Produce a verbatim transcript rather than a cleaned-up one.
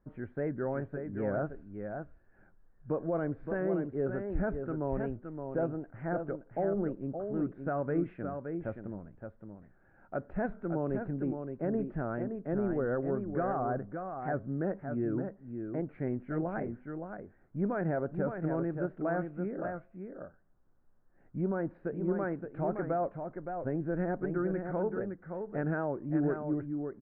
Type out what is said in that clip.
Once you're saved, you're only saved. Yes, yes. But what I'm saying, what I'm is, saying a testimony is a testimony doesn't have doesn't to have only to include only salvation, salvation testimony. testimony. A testimony, a testimony can be anytime, anytime anywhere, where, anywhere God where God has met, has you, met you and changed your, and life. Changed your life. You might have a testimony, have a testimony of this last, of this year. last year. You might say, you, you might, might talk you about talk about things that happened, things during, that the happened during the COVID and how you and were how you were